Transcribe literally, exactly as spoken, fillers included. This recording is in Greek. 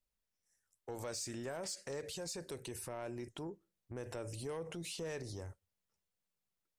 Ο Βασιλιάς έπιασε το κεφάλι του με τα δυο του χέρια.